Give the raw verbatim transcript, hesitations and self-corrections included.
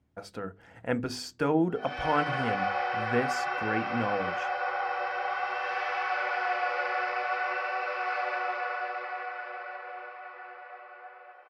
master and bestowed upon him this great knowledge.